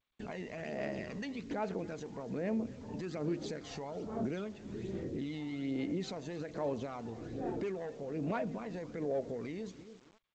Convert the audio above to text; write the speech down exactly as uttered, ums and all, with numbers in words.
Aí, é, dentro de casa acontece um problema, um desajuste sexual grande, e isso às vezes é causado pelo alcoolismo, mais, mais é pelo alcoolismo.